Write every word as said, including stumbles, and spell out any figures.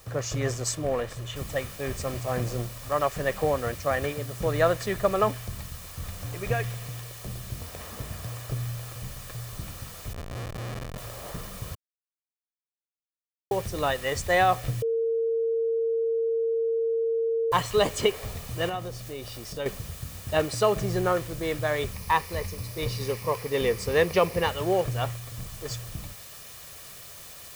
because she is the smallest, and she'll take food sometimes and run off in a corner and try and eat it before the other two come along. Here we go. Water like this, they are athletic than other species. So um, salties are known for being very athletic species of crocodilians. So them jumping out the water, this